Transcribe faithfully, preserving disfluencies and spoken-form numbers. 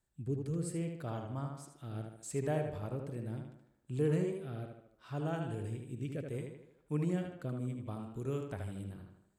ᱵᱩᱫᱽᱫᱷᱚ ᱥᱮ ᱠᱟᱨᱞ ᱢᱟᱨᱠᱥ ᱟᱨ ᱥᱮᱫᱟᱭ ᱵᱷᱟᱨᱚᱛ ᱨᱮᱱᱟᱜ ᱞᱟᱹᱲᱦᱟᱹᱭ ᱟᱨ ᱦᱟᱞᱟ ᱞᱟᱹᱲᱦᱟᱹᱭ ᱤᱫᱤ ᱠᱟᱛᱮ ᱩᱱᱤᱭᱟᱜ ᱠᱟᱹᱢᱤ ᱵᱟᱝ ᱯᱩᱨᱟᱹᱣ ᱛᱟᱦᱮᱸᱭᱮᱱᱟ ᱾